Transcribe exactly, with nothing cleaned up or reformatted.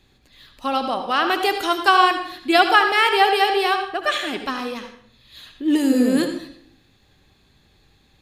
พอเราบอกว่ามาเก็บของก่อนเดี๋ยวก่อนแม่เดี๋ยวเดี๋ยวเดี๋ยวแล้วก็หายไปอ่ะหรือ